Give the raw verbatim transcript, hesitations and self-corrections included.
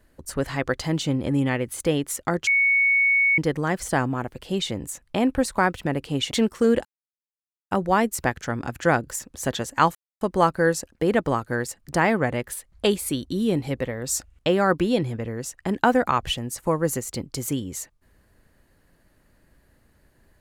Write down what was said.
with hypertension in the United States are treated lifestyle modifications, and prescribed medications include a wide spectrum of drugs such as alpha blockers, beta blockers, diuretics, A C E inhibitors, A R B inhibitors, and other options for resistant disease.